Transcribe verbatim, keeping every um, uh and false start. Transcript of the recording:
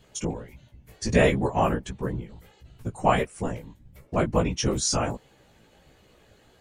story. Today we're honored to bring you The Quiet Flame, Why Bunny Chose Silence.